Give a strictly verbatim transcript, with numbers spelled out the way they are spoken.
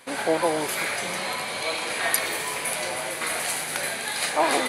Hold on. Oh.